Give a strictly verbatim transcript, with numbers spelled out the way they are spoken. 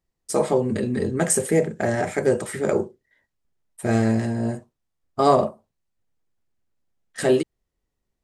بصراحة الم- الم- المكسب فيها بيبقى حاجة طفيفة قوي. ف اه خليه